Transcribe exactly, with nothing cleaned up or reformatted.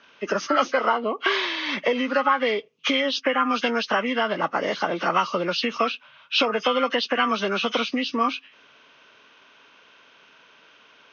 micrófono cerrado. El libro va de qué esperamos de nuestra vida, de la pareja, del trabajo, de los hijos, sobre todo lo que esperamos de nosotros mismos.